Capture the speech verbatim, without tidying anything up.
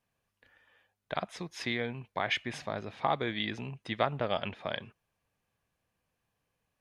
Dazu zählen beispielsweise Fabelwesen, die Wanderer anfallen.